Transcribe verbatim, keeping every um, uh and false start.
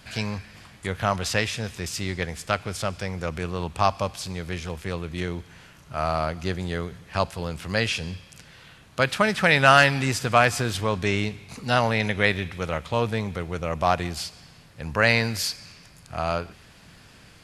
your conversation. If they see you getting stuck with something, there'll be little pop-ups in your visual field of view uh, giving you helpful information. By twenty twenty-nine, these devices will be not only integrated with our clothing, but with our bodies and brains. Uh,